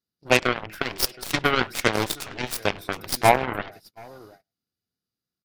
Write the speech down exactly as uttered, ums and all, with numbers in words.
Later increased, Subaru chose to lease them for the smaller Ram.